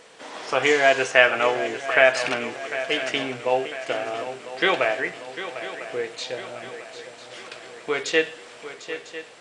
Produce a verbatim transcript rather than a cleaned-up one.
So here I just have an old Craftsman eighteen volt uh, drill battery, which uh, which it